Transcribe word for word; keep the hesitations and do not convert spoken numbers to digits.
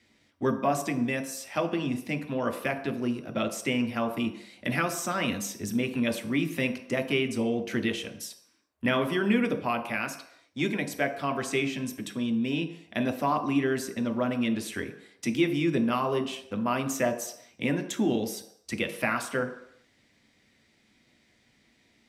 We're busting myths, helping you think more effectively about staying healthy, and how science is making us rethink decades-old traditions. Now, if you're new to the podcast, you can expect conversations between me and the thought leaders in the running industry to give you the knowledge, the mindsets, and the tools to get faster,